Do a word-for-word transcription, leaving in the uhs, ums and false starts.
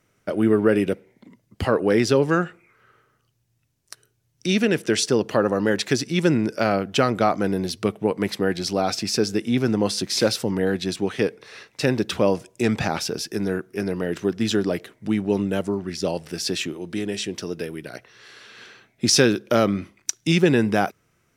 that we were ready to part ways over, even if they're still a part of our marriage, because even uh, John Gottman in his book, What Makes Marriages Last, he says that even the most successful marriages will hit ten to twelve impasses in their in their marriage, where these are like, we will never resolve this issue. It will be an issue until the day we die. He says, um, even in that